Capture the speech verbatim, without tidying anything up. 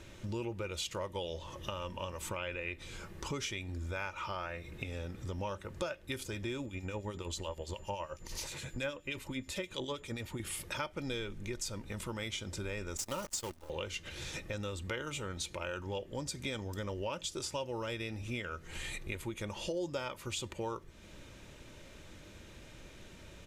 little bit of struggle um, on a Friday pushing that high in the market. But if they do, we know where those levels are. Now, if we take a look and if we happen to get some information today that's not so bullish and those bears are inspired, well, once again, we're going to watch this level right in here. If we can hold that for support,